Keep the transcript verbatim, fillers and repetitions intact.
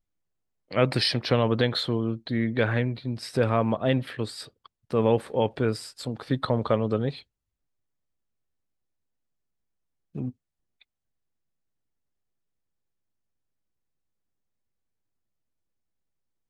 Ja, das stimmt schon, aber denkst du, die Geheimdienste haben Einfluss darauf, ob es zum Krieg kommen kann oder nicht?